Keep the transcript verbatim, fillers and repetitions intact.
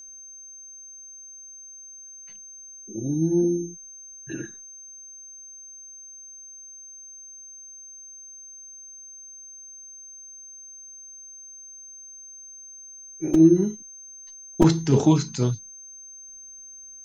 Mm, mm, justo, justo.